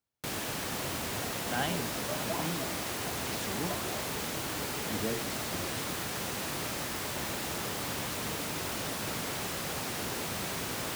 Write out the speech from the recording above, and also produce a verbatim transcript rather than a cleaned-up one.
Nein, nie. Wieso? Die Welt ist falsch.